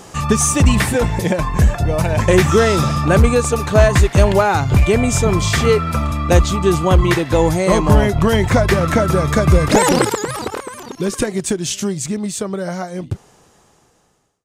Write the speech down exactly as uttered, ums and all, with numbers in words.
The city feel. Yeah, go ahead. Hey, Green, let me get some classic N Y. Give me some shit that you just want me to go ham oh, Green, on. Green, cut that, cut that, cut that, cut that. Let's take it to the streets. Give me some of that hot imp.